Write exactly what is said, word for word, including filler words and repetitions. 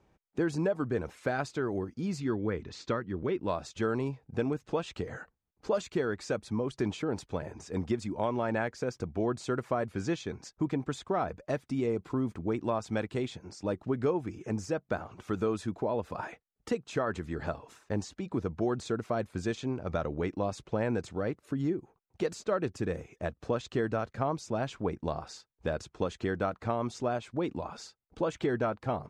There's never been a faster or easier way to start your weight loss journey than with PlushCare. PlushCare accepts most insurance plans and gives you online access to board-certified physicians who can prescribe F D A-approved weight loss medications like Wegovy and Zepbound for those who qualify. Take charge of your health and speak with a board-certified physician about a weight loss plan that's right for you. Get started today at plushcare.com slash weight loss. That's plushcare.com slash weight loss. plushcare.com